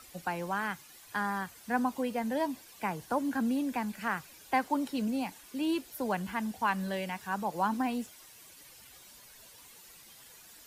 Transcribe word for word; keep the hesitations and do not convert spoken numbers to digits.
ลงไปว่าอ่าเรามาคุยกันเรื่องไก่ต้มขมิ้นกันค่ะแต่คุณขิมเนี่ยรีบสวนทันควันเลยนะคะบอกว่าไม่